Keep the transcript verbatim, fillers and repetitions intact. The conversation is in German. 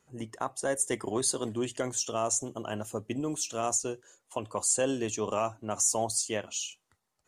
Liegt abseits der grösseren Durchgangsstrassen an einer Verbindungsstrasse von Corcelles-lès-Jurats nach Saint-Cierges.